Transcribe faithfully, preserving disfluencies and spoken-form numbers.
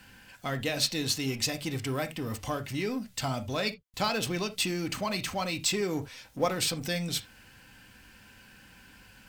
Our guest is the Executive Director of Parkview, Todd Blake. Todd, as we look to twenty twenty-two, what are some things